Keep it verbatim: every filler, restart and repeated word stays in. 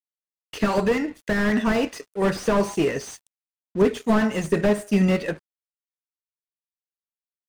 Kelvin, Fahrenheit, or Celsius? Which one is the best unit of